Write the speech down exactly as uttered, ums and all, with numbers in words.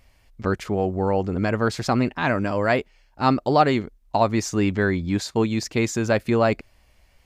virtual world in the metaverse or something. I don't know, right? Um, a lot of obviously very useful use cases, I feel like.